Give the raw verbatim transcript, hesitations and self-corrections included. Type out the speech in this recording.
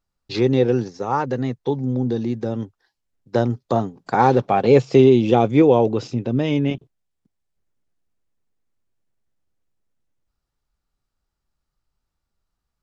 generalizada, né? Todo mundo ali dando, dando pancada, parece. Você já viu algo assim também, né?